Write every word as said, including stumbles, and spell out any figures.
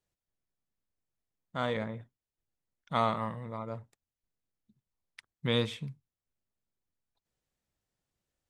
ايوه ايوه. اه اه بعدها. ماشي.